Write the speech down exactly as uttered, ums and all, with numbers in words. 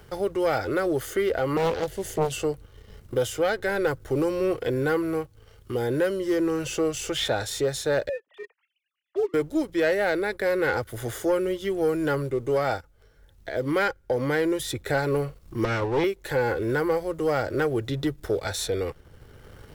ahodo a na wo free ama afoforo so besoa Ghana pono mu enam no ma nam ye no nso so hyase se begu biaya na Ghana apofofo no yi won nam dodo a ma oman no sika no ma we ka nam ahodo a na wodidi po ase no